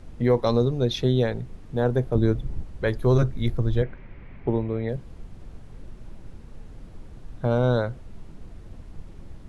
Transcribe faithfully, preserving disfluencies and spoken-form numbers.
Yok anladım da şey yani. Nerede kalıyordun? Belki o da yıkılacak. Bulunduğun yer. Ha.